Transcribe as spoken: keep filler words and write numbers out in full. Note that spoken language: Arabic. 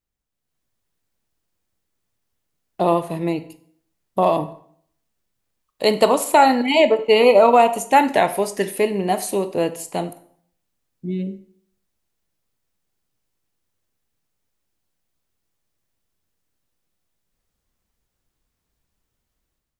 اه فهماك. اه اه. انت بص على النهاية بس، ايه هو هتستمتع في وسط الفيلم نفسه، هتستمتع. مم.